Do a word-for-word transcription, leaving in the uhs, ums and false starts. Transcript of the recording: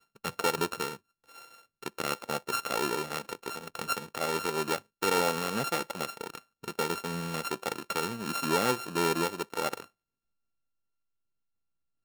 me acuerdo que estaba como pescado y lo habíamos puesto como concentrado de cebolla, pero no, no sabe como pollo, me parece un mazo carito, ¿eh? Y si vas, deberías de probarlo.